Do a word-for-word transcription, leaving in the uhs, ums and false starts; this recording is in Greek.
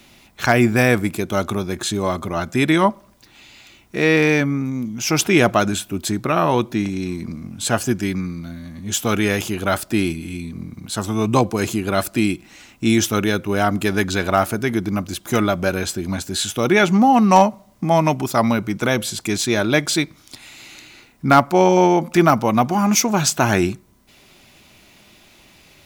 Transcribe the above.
χαϊδεύει και το ακροδεξιό ακροατήριο. Ε, σωστή η απάντηση του Τσίπρα ότι σε αυτή την ιστορία έχει γραφτεί, σε αυτόν τον τόπο έχει γραφτεί η ιστορία του ΕΑΜ και δεν ξεγράφεται και ότι είναι από τις πιο λαμπερές στιγμές της ιστορίας. Μόνο, μόνο που θα μου επιτρέψεις και εσύ, Αλέξη, να πω, τι να πω, να πω αν σου βαστάει